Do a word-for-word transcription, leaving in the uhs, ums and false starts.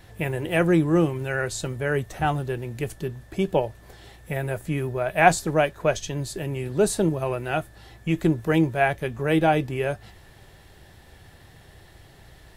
And in every room there are some very talented and gifted people. And if you uh, ask the right questions and you listen well enough, you can bring back a great idea.